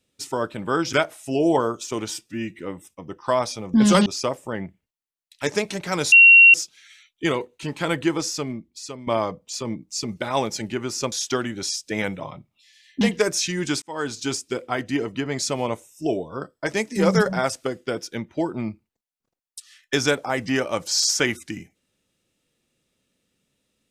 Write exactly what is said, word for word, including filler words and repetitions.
for our conversion, that floor, so to speak, of, of the cross and of mm-hmm. and so the suffering, I think can kind of, you know, can kind of give us some, some, uh, some, some balance and give us some sturdy to stand on. I think that's huge as far as just the idea of giving someone a floor. I think the mm-hmm. other aspect that's important is that idea of safety.